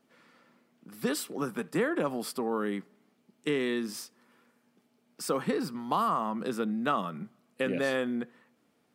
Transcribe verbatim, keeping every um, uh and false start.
This, the Daredevil story is, so his mom is a nun, and yes. then